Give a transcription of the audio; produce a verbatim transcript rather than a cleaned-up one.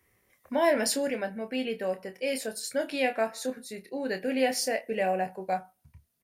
Maailma suurimad mobiilitootjad eesotsas Nokiaga suhtusid uude tulijasse üleolekuga.